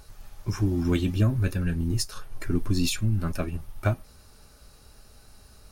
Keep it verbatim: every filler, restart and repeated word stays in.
Vous voyez bien, madame la ministre, que l'opposition n'intervient pas.